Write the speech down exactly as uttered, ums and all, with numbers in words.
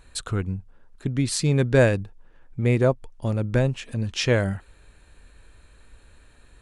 curtain could be seen a bed made up on a bench and a chair.